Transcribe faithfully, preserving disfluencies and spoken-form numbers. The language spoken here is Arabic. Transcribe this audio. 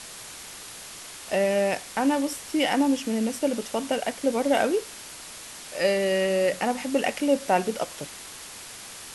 آه، انا بصي انا مش من الناس اللي بتفضل اكل بره قوي. آه، انا بحب الاكل بتاع البيت اكتر.